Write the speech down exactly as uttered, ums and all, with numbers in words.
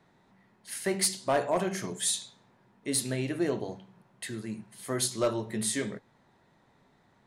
fixed by Autotrophs, is made available to the first-level consumer.